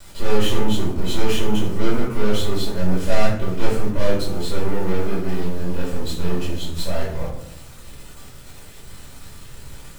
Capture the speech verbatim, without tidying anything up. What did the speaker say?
Positions and positions of river crystals and the fact of different parts of the same river being in different stages of cycle.